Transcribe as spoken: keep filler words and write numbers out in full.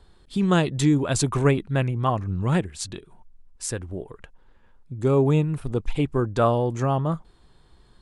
"He might do as a great many modern writers do," said Ward. "Go in for the paper doll drama."